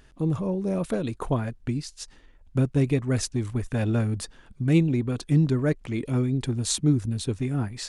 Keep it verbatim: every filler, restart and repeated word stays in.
On the whole, they are fairly quiet beasts, but they get restive with their loads, mainly but indirectly owing to the smoothness of the ice.